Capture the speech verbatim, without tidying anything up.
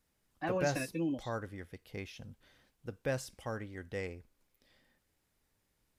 the best part of your vacation, the best part of your day.